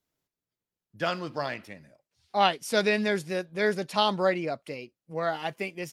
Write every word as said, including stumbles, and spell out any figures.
Done with Brian Tannehill. All right, so then there's the there's the Tom Brady update where I think this